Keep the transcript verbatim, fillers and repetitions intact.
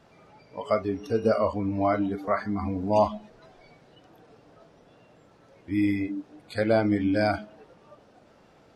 وقد ابتدأه المؤلف رحمه الله بكلام الله